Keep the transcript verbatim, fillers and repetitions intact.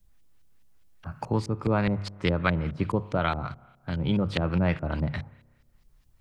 あ、高速はね、ちょっとやばいね。事故ったら、あの、命危ないからね。